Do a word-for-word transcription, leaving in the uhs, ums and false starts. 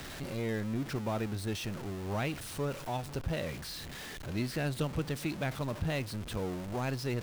air neutral body position, right foot off the pegs. Now these guys don't put their feet back on the pegs until right as they hit